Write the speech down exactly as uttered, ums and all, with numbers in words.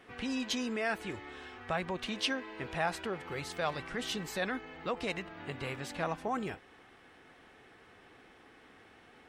P G Matthew, Bible teacher and pastor of Grace Valley Christian Center, located in Davis, California.